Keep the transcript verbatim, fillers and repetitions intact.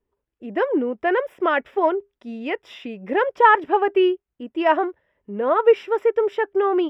इदं नूतनं स्मार्ट्ऴोन् कियत् शीघ्रं चार्ज् भवति इति अहं न विश्वसितुं शक्नोमि!